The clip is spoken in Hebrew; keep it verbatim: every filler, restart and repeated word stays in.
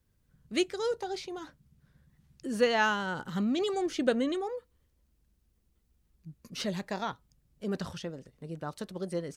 ויקראו את הרשימה. זה המינימום שבמינימום של הכרה, אם אתה חושב על זה. נגיד, בארצות הברית זה